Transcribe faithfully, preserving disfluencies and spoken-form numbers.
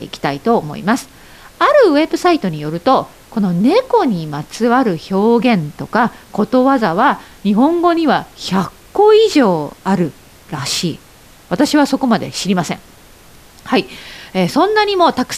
いきたいと思います。あるウェブサイトによると、この猫にまつわる表現とかことわざは日本語にはひゃっこ以上あるらしい。私はそこまで知りません。はい、えー、そんなにもたく